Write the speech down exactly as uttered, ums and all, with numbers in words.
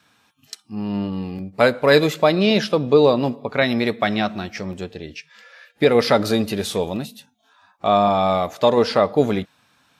Пройдусь по ней, чтобы было, ну, по крайней мере, понятно, о чем идет речь. Первый шаг – заинтересованность. Второй шаг – увлечение.